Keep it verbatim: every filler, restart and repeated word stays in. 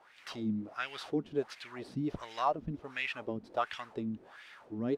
team. I was fortunate to receive a lot of information about duck hunting right